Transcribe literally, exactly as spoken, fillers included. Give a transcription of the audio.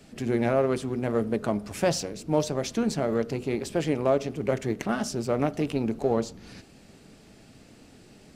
to doing that, otherwise we would never have become professors. Most of our students, however, are taking, especially in large introductory classes, are not taking the course